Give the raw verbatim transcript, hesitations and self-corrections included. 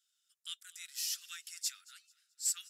আপনাদের সবাইকে জানাই সাউথ